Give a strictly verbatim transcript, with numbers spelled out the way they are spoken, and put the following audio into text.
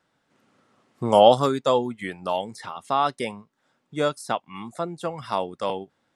我去到元朗茶花徑約十五分鐘後到